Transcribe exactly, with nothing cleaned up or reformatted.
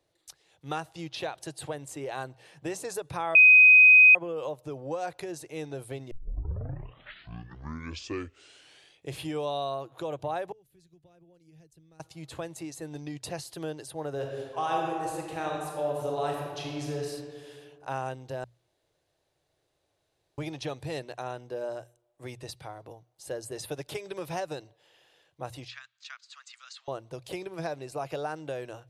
Matthew chapter twenty, and this is a parable of the workers in the vineyard. So if you are got a Bible, physical Bible, why don't you head to Matthew twenty? It's in the New Testament. It's one of the eyewitness accounts of the life of Jesus. And uh, we're going to jump in and uh, read this parable. It says this: for the kingdom of heaven, Matthew chapter twenty, verse one, the kingdom of heaven is like a landowner